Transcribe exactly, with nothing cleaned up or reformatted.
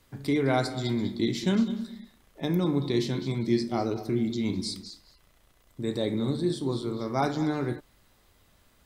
K R A S gene mutation and no mutation in these other three genes. The diagnosis was of a vaginal